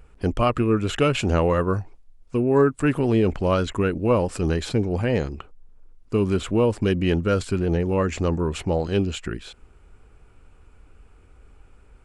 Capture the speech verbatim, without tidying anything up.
In popular discussion, however, the word frequently implies great wealth in a single hand, though this wealth may be invested in a large number of small industries.